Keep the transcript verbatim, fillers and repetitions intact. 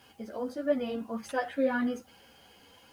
is also the name of Satriani's